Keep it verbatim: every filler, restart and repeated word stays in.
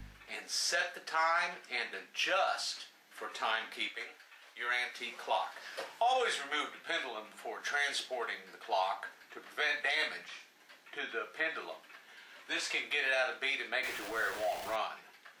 and set the time and adjust for timekeeping your antique clock. Always remove the pendulum before transporting the clock to prevent damage to the pendulum. This can get it out of beat and make it to where it won't run.